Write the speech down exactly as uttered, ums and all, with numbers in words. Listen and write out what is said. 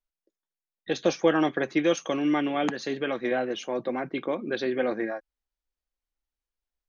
Estos fueron ofrecidos con un manual de seis velocidades o automático de seis velocidades.